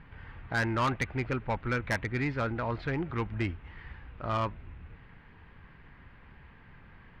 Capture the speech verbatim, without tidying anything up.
and non-technical popular categories, and also in Group D. Uh,